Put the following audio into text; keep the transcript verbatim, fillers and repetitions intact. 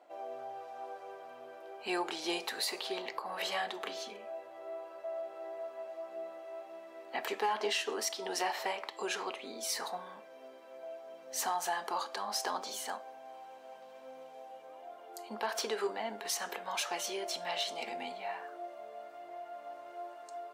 et oublier tout ce qu'il convient d'oublier. La plupart des choses qui nous affectent aujourd'hui seront sans importance dans dix ans. Une partie de vous-même peut simplement choisir d'imaginer le meilleur.